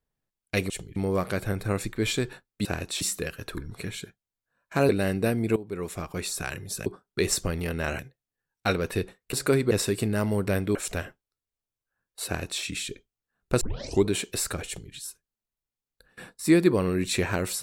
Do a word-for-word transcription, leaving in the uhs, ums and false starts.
اگه موقتا ترافیک بشه بیست تا شصت دقیقه طول میکشه. هر لندن میره و به رفقاش سر میزنه و به اسپانیا نرن. البته کسگاهی به کسایی که نمردن دو رفتن. ساعت شیشه. پس خودش اسکاچ میریزه. زیادی با نوریچی حرف